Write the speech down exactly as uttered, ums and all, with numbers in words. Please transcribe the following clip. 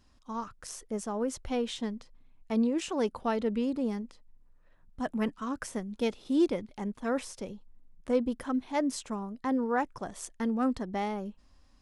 Ox is always patient and usually quite obedient, but when oxen get heated and thirsty, they become headstrong and reckless and won't obey.